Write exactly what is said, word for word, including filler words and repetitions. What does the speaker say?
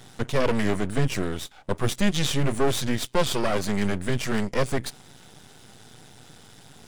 Academy of Adventurers, a prestigious university specializing in adventuring ethics,